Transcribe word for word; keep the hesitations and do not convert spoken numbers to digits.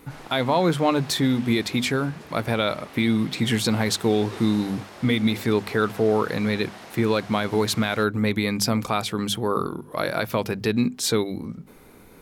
I've always wanted to be a teacher. I've had a few teachers in high school who made me feel cared for and made it feel like my voice mattered. Maybe in some classrooms where I, I felt it didn't. So